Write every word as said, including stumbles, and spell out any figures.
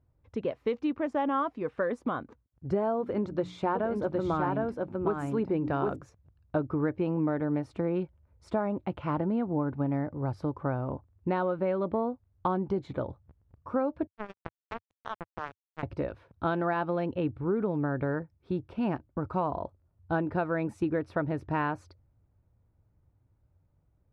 to get fifty percent off your first month. Delve into the shadows into of the, the mind shadows of the mind with Sleeping Dogs, with a gripping murder mystery starring Academy Award winner Russell Crowe. Now available on digital. Crowe Detective, unraveling a brutal murder he can't recall, uncovering secrets from his past,